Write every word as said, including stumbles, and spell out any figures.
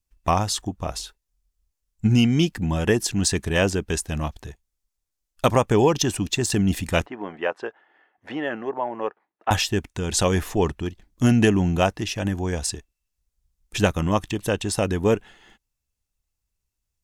pas cu pas. Nimic măreț nu se creează peste noapte. Aproape orice succes semnificativ în viață vine în urma unor așteptări sau eforturi îndelungate și anevoioase. Și dacă nu accepți acest adevăr,